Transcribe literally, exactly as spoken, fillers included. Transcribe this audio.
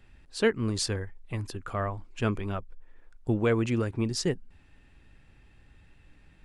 "Certainly, sir," answered Carl, jumping up. "Well, where would you like me to sit?"